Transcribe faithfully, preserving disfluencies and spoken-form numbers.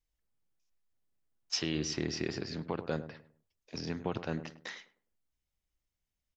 Sí, sí, sí, eso es importante. Eso es importante.